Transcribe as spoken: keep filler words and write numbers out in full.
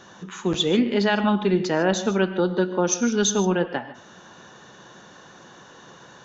El fusell és arma utilitzada sobretot de cossos de seguretat.